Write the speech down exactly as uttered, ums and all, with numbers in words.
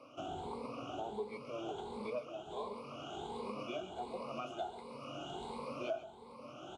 mau begitu melihat motor, kemudian kamu amankan. Ya,